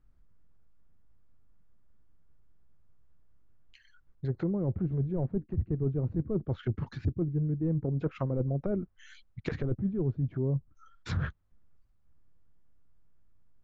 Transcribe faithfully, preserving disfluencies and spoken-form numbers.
Exactement, et en plus, je me dis, en fait, qu'est-ce qu'elle doit dire à ses potes? Parce que pour que ses potes viennent me D M pour me dire que je suis un malade mental, qu'est-ce qu'elle a pu dire aussi, tu vois?